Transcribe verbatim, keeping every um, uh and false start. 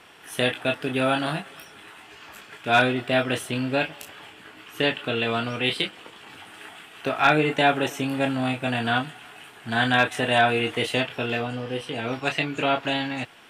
Set કરતું જવાનો છે। તો આવી રીતે આપણે સિંગર સેટ કરી લેવાનું રહેશે। તો આવી રીતે આપણે સિંગરનું આઇકન નામ નાના અક્ષરે આવી રીતે સેટ કરી લેવાનું રહેશે। હવે પછી મિત્રો આપણે એને